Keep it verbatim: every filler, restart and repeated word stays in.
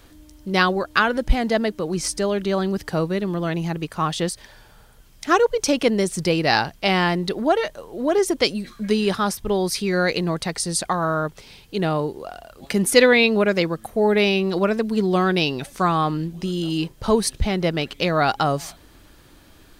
Now we're out of the pandemic, but we still are dealing with COVID and we're learning how to be cautious. How do we take in this data, and what what is it that you, the hospitals here in North Texas are, you know, considering? What are they recording? What are we learning from the post-pandemic era of